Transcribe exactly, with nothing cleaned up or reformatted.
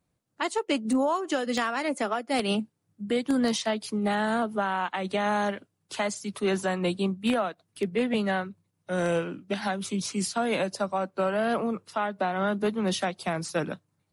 بچه به دعا و جادو جمل اعتقاد دارین؟ بدون شک نه، و اگر کسی توی زندگیم بیاد که ببینم به همچین چیزهای اعتقاد داره، اون فرد برای من بدون شک کنسله.